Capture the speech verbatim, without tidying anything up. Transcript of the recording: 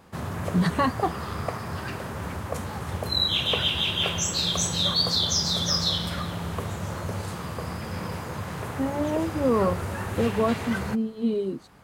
Sério? Eu gosto de